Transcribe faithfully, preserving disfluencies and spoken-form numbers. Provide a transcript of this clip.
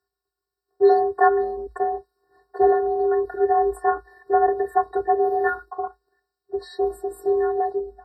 Lentamente, che la minima imprudenza l'avrebbe fatto cadere in acqua, e scese sino alla riva.